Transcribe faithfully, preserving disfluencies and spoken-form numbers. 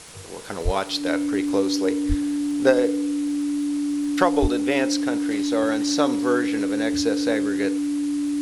we'll kind of watch that pretty closely. The troubled advanced countries are on some version of an excess aggregate